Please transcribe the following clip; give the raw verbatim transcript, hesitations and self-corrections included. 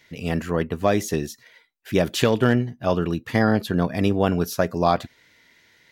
Android devices. If you have children, elderly parents, or know anyone with psychological